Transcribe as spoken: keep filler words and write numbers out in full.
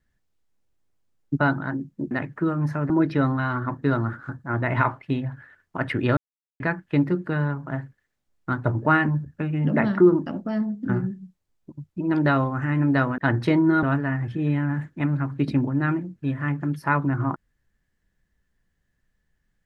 Vâng, à, đại cương sau môi trường à, học đường à, ở đại học thì họ chủ yếu các kiến thức à, gọi là, à, tổng quan cái Đúng đại rồi, cương. tổng quan. Ừ. À, những năm đầu hai năm đầu ở trên à, đó là khi à, em học chương trình bốn năm ấy, thì hai năm sau là họ